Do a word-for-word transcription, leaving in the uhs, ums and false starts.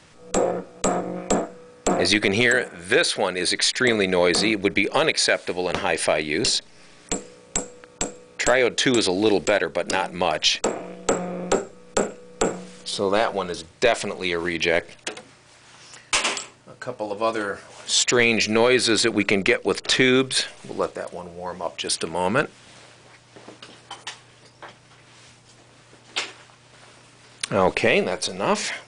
As you can hear, this one is extremely noisy. It would be unacceptable in hi-fi use. Triode two is a little better, but not much. So that one is definitely a reject. A couple of other strange noises that we can get with tubes. We'll let that one warm up just a moment. Okay, that's enough.